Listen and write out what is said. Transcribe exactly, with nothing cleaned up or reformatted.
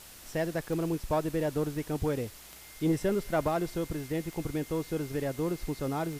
sede da Câmara Municipal de Vereadores de Campo Herê. Iniciando os trabalhos, o senhor presidente cumprimentou os senhores vereadores, funcionários